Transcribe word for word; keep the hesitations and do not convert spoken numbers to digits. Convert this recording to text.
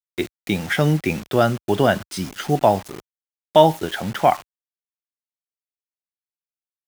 顶生顶端不断挤出孢子，孢子成串。